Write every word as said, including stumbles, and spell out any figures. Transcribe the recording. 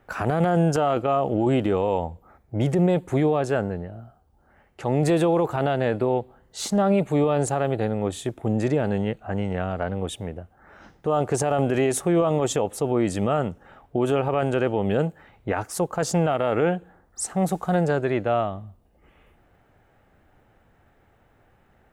가난한 자가 오히려 믿음에 부요하지 않느냐. 경제적으로 가난해도 신앙이 부요한 사람이 되는 것이 본질이 아니냐라는 것입니다. 또한 그 사람들이 소유한 것이 없어 보이지만 오 절 하반절에 보면 약속하신 나라를 상속하는 자들이다.